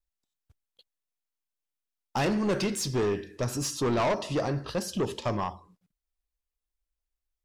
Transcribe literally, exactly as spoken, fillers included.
einhundert Dezibel, das ist so laut wie ein Presslufthammer.